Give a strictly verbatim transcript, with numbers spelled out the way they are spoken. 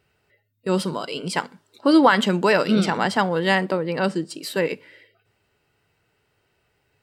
有什么影响，或是完全不会有影响吗？嗯、像我现在都已经二十几岁，